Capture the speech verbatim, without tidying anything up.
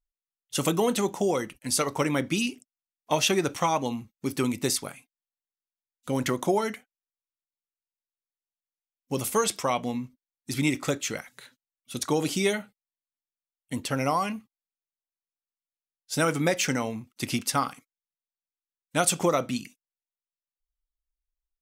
So if I go into record and start recording my beat, I'll show you the problem with doing it this way. Go into record. Well, the first problem is we need a click track. So let's go over here and turn it on. So now we have a metronome to keep time. Now let's record our beat.